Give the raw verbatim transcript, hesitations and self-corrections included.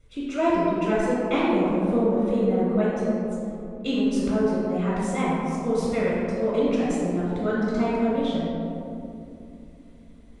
She dreaded addressing any of her former female acquaintance, even supposing they had sense or spirit or interest enough to undertake her mission.